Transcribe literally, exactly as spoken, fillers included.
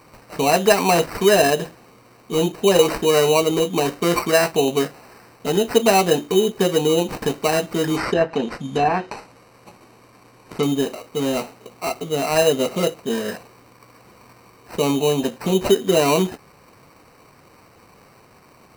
So I've got my thread in place where I want to make my first wrap over, and it's about an eighth of an inch to five thirty-seconds back from the, uh, uh, the eye of the hook there. So I'm going to pinch it down,